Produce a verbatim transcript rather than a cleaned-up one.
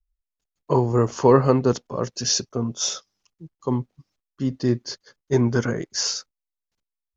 Over four hundred participants competed in the race.